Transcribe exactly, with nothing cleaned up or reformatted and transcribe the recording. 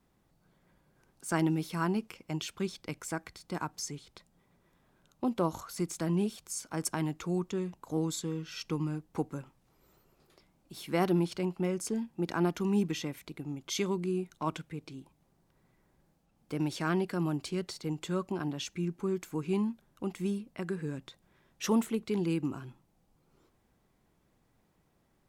Seine Mechanik entspricht exakt der Absicht. Und doch sitzt da nichts als eine tote, große, stumme Puppe. Ich werde mich, denkt Mälzel, mit Anatomie beschäftigen, mit Chirurgie, Orthopädie. Der Mechaniker montiert den Türken an das Spielpult, wohin und wie er gehört. Schon fliegt ihn Leben an.